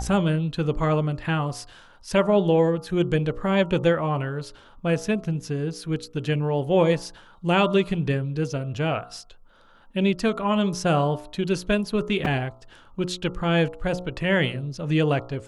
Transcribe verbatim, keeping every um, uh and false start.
summoned to the Parliament House several lords who had been deprived of their honors by sentences which the general voice loudly condemned as unjust. And he took on himself to dispense with the act which deprived Presbyterians of the elective